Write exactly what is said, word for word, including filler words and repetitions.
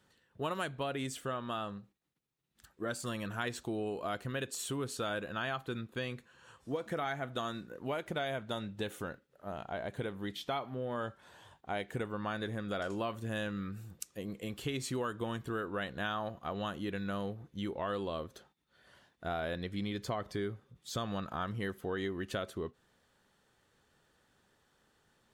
One of my buddies from um, wrestling in high school uh, committed suicide, and I often think, what could I have done? What could I have done different? Uh, I, I could have reached out more. I could have reminded him that I loved him. In, in case you are going through it right now, I want you to know you are loved. Uh, and if you need to talk to someone, I'm here for you. Reach out to a